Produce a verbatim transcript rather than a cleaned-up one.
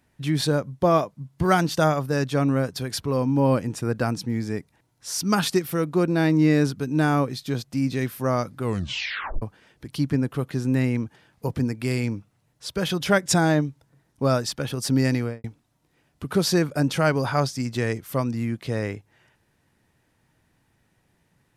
producer, but branched out of their genre to explore more into the dance music. Smashed it for a good nine years, but now it's just D J Fra going but keeping the Crookers name up in the game. Special track time. Well, it's special to me anyway. Percussive and tribal house D J from the U K.